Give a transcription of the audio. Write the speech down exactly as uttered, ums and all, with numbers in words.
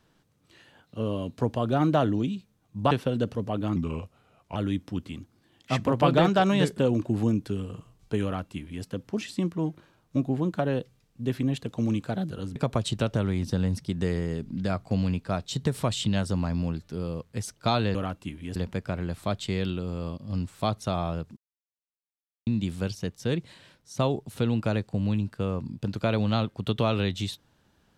uh, propaganda lui, ce fel de propagandă a lui Putin. Și Apropo propaganda de, nu de... este un cuvânt uh, peiorativ, este pur și simplu un cuvânt care definește comunicarea de război. Capacitatea lui Zelenski de, de a comunica, ce te fascinează mai mult? Uh, escalele este... pe care le face el uh, în fața în diverse țări sau felul în care comunică, pentru că are un alt, cu totul alt registru?